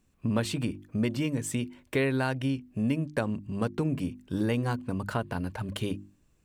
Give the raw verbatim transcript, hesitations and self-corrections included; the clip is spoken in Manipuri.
ꯃꯁꯤꯒꯤ ꯃꯤꯠꯌꯦꯡ ꯑꯁꯤ ꯀꯦꯔꯂꯥꯒꯤ ꯅꯤꯡꯇꯝ ꯃꯇꯨꯡꯒꯤ ꯂꯩꯉꯥꯛꯅ ꯃꯈꯥ ꯇꯥꯅ ꯊꯝꯈꯤ꯫